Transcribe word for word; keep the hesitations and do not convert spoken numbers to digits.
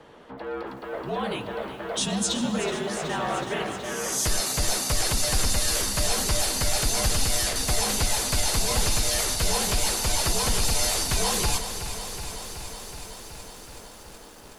Warning, transgenerators now ready.